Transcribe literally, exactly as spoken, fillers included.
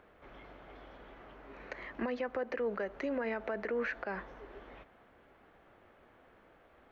Моя подруга, ты моя подружка.